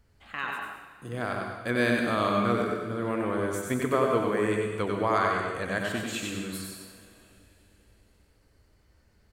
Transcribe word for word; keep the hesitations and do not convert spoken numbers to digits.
half. Yeah, and then um, another, another one was think about the way, the why, and actually choose